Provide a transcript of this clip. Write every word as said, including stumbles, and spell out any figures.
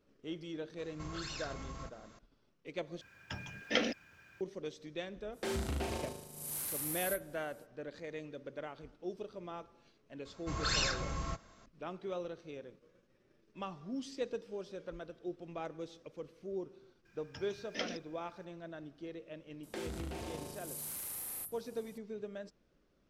heeft die regering niets daarmee gedaan. Ik heb gesproken voor de studenten. Ik heb gemerkt dat de regering de bedrag heeft overgemaakt en de school heeft. Dank u wel, regering. Maar hoe zit het, voorzitter, met het openbaar busvervoer? De bussen vanuit Wageningen naar Nikeri en in Nikeri, Nikeri zelf. Voorzitter, weet u hoeveel de mensen